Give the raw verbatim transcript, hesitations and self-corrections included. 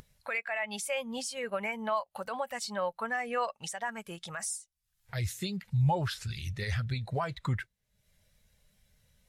これからにせんにじゅうごねんの子供たちの行いを見定めていきます。I think mostly they have been quite good.